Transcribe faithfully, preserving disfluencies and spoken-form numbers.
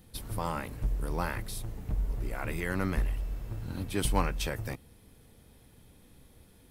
It's fine. Relax. We'll be out of here in a minute. I just want to check things.